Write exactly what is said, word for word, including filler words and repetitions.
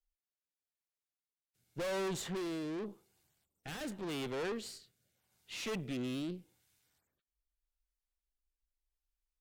those who, as believers, should be